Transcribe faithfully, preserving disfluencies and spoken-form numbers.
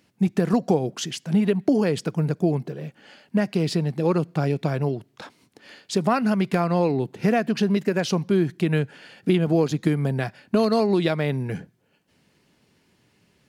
niiden rukouksista, niiden puheista, kun niitä kuuntelee, näkee sen, että ne odottaa jotain uutta. Se vanha, mikä on ollut, herätykset, mitkä tässä on pyyhkinyt viime vuosikymmenä, ne on ollut ja mennyt.